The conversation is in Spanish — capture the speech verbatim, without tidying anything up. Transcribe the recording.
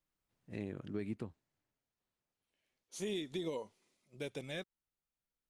eh, lueguito. Sí, digo, de tener